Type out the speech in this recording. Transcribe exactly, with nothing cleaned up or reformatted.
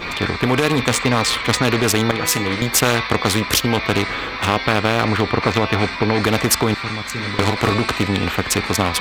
tělu. Ty moderní testy nás v současné době zajímají asi nejvíce, prokazují přímo tedy H P V a můžou prokazovat jeho plnou genetickou informaci nebo jeho produktivní infekci, to znamená